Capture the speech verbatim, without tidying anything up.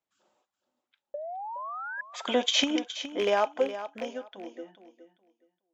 включи ляпы на ютубе